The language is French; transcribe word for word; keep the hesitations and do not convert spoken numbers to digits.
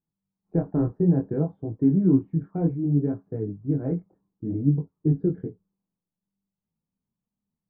Certains sénateurs sont élus au suffrage universel direct, libre et secret.